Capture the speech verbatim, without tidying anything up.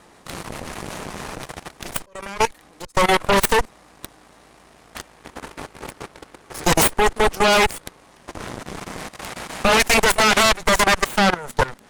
Automatic, this time we're posted. Let's get the sport mode drive. The only thing it does not have, it doesn't have the fan roof there.